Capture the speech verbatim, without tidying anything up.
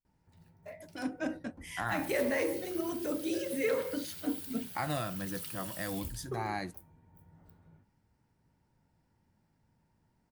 Ah, Aqui é dez minutos ou quinze, eu tô achando. ah, não, mas é porque é uma- é outra cidade.